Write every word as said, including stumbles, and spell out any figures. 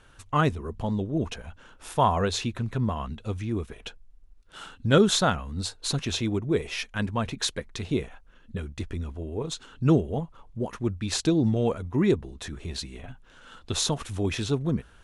either upon the water, far as he can command a view of it. No sounds such as he would wish and might expect to hear, no dipping of oars, nor, what would be still more agreeable to his ear, the soft voices of women.